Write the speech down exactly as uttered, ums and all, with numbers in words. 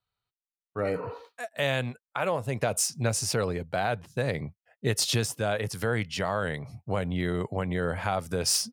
Right. And I don't think that's necessarily a bad thing. It's just that it's very jarring when you when you have this